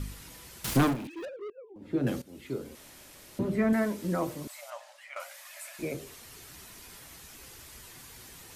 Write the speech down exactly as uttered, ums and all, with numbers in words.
No, funciona, funciona. Funcionan, no funcionan. Sí.